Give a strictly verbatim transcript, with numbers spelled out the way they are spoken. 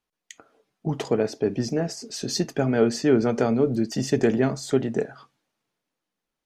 Outre l'aspect business, ce site permet aussi aux internautes de tisser des liens solidaires.